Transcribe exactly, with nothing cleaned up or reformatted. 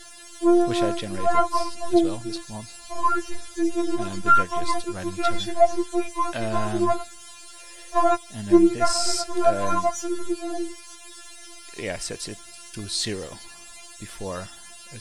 Wish I had generated as well, this command. Um, but they're just writing each other. Um, and then this, um, yeah, sets it to zero before